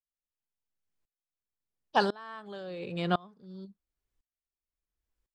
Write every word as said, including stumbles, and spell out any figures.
ชั้นล่างเลย อย่างเงี้ยเนาะ อืม